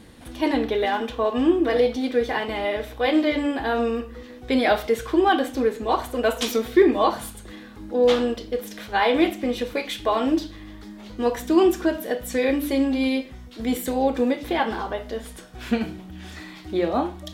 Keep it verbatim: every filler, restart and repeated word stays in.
kennengelernt haben, weil ich die durch eine Freundin ähm, bin ich auf das gekommen, dass du das machst und dass du so viel machst. Und jetzt freue ich mich, jetzt bin ich schon voll gespannt. Magst du uns kurz erzählen, Cindy, wieso du mit Pferden arbeitest? Ja,